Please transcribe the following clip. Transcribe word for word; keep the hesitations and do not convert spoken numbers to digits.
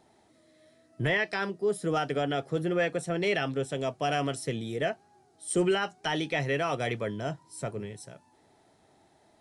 नयाँ कामको सुरुवात गर्न खोज्नुभएको छ भने राम्रोसँग परामर्श लिएर शुभ लाभ तालिका हेरेर अगाडि बढ्न सक्नुहुनेछ।